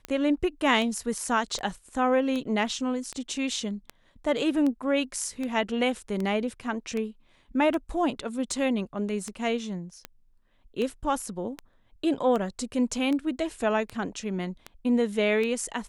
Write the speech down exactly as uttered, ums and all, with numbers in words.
The Olympic Games were such a thoroughly national institution that even Greeks who had left their native country made a point of returning on these occasions, if possible, in order to contend with their fellow countrymen in the various